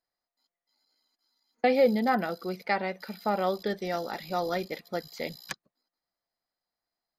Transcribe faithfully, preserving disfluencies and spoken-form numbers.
Byddai hyn yn annog gweithgaredd corfforol dyddiol a rheolaidd i'r plentyn